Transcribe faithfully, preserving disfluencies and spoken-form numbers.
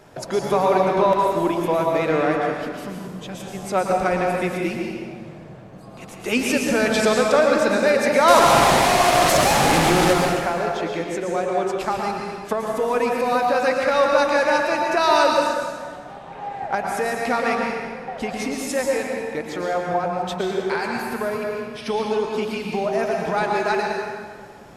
It's good for holding the ball, forty-five metre range. Kick from just inside the paint at fifty. Gets decent purchase on it, don't listen, and there it's a goal! Kalic gets it away towards Cumming from forty-five. Does it curl back enough? It does! And Sam Cumming kicks his second, gets around one, two, and three. Short little kick in for Evan Bradley. That is